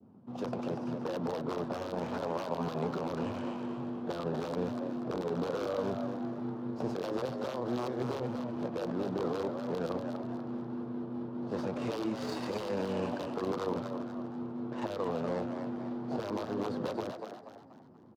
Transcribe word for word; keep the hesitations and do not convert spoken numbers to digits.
That boy goes down and have all my nigga on it. Down the journey. A little bit of, she said, I left off years ago. I got a little bit of rope, you know. Just in case, and got the little paddle in there. So I'm about to just back up.